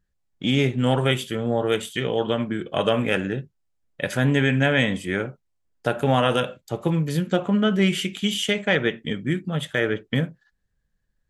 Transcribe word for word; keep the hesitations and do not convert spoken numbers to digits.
İyi, Norveç diyor, Norveç diyor. Oradan bir adam geldi. Efendi birine benziyor. Takım arada takım bizim takımda değişik, hiç şey kaybetmiyor. Büyük maç kaybetmiyor.